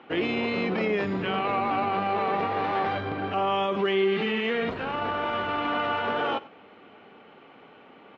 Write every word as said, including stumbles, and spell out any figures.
Arabian Night, Arabian Night.